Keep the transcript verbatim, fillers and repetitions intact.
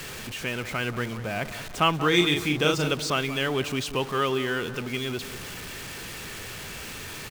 Huge fan of trying to bring him back. Tom Brady, if he does end up signing there, which we spoke earlier at the beginning of this